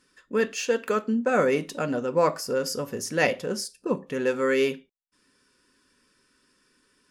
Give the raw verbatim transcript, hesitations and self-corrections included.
which had gotten buried under the boxes of his latest book delivery.